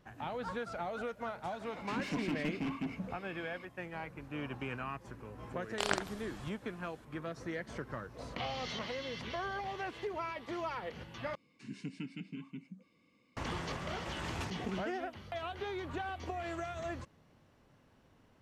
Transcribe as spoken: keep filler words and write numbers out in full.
I was just, I was with my, I was with my teammate. I'm going to do everything I can do to be an obstacle. Well, I tell you what you can do. You can help give us the extra carts. Oh, it's my image. Oh, that's too high, too high. Go. Yeah. Hey, I'll do your job for you, Rutledge.